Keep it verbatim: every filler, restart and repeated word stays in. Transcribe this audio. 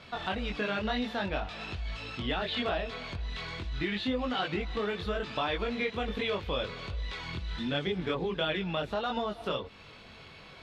आणि इतरांनाही सांगा। याशिवाय दीडशेहून अधिक प्रोडक्ट्सवर by one get one free offer. नवीन गहू डाळी मसाला महोत्सव।